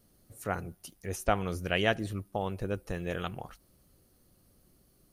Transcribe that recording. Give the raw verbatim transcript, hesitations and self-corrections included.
Gli affranti restavano sdraiati sul ponte ad attendere la morte.